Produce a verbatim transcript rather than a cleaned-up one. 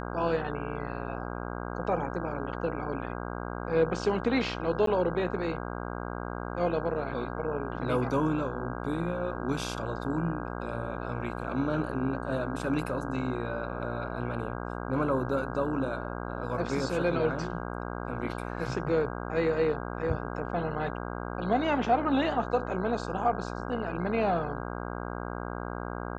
آه، يعني قطر هتبقى الاختيار الأول ليّا. آآ بس ما قُلتليش لو دولة أوروبية هتبقى إيه؟ دولة برّه يعني لو برّه الخليج لو يعني. دولة أوروبية وِش على طول آآ أمريكا، أمّا إن آآ مش أمريكا قصدي آآ ألمانيا، إنّما لو د دولة نفس غربية السؤال اللي أنا بشكل قُلته، عام أمريكا. نفس الجواب. أيوه، أيوه، أيوه، أنت فعلًا معاك. ألمانيا مش عارف أنا ليه أنا اخترت ألمانيا الصراحة، بس حسيت إن ألمانيا